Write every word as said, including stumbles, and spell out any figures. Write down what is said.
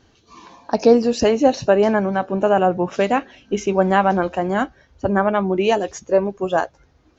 Aquells ocells els ferien en una punta de l'Albufera i si guanyaven el canyar, se'n anaven a morir a l'extrem oposat.